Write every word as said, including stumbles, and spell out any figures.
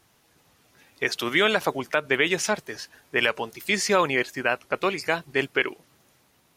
Estudió en la Facultad de Bellas Artes de la Pontificia Universidad Católica del Perú.